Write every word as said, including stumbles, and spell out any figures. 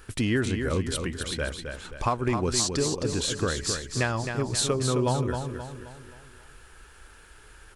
Fifty years ago, the speaker said, poverty was still a disgrace. Now, it was so no longer.